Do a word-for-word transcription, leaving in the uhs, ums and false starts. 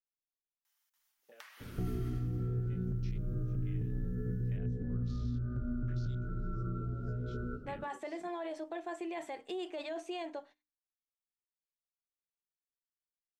El pastel de zanahoria es súper fácil de hacer y que yo siento